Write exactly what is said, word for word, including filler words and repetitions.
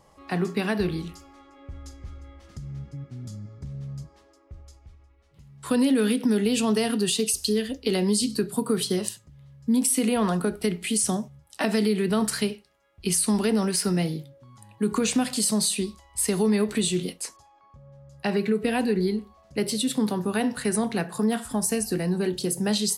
à l'Opéra de Lille. Prenez le rythme légendaire de Shakespeare et la musique de Prokofiev, mixez-les en un cocktail puissant, avalez-le d'un trait et sombrez dans le sommeil. Le cauchemar qui s'ensuit, c'est Roméo plus Juliette. Avec l'Opéra de Lille, l'Attitude contemporaine présente la première française de la nouvelle pièce magistrale